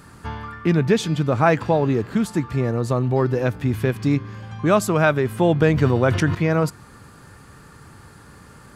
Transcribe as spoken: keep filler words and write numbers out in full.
In addition to the high-quality acoustic pianos on board the F P fifty, we also have a full bank of electric pianos.